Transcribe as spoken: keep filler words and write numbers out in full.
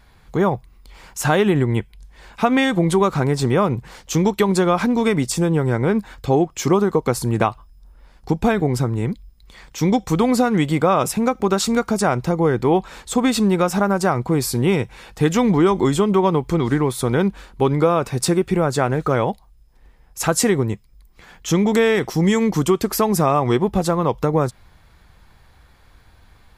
고요. 사일일육 님. 한미일 공조가 강해지면 중국 경제가 한국에 미치는 영향은 더욱 줄어들 것 같습니다. 구팔공삼 님. 중국 부동산 위기가 생각보다 심각하지 않다고 해도 소비 심리가 살아나지 않고 있으니 대중무역 의존도가 높은 우리로서는 뭔가 대책이 필요하지 않을까요? 사칠이구 님. 중국의 금융구조 특성상 외부 파장은 없다고 하죠.